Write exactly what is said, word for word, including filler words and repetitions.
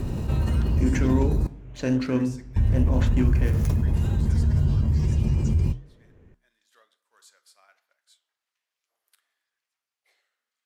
Futuro, Centrum, and Osteocare.